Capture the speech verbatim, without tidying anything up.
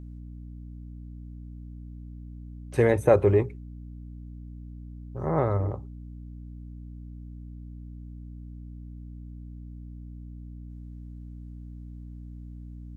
Sei mai stato lì? Ah,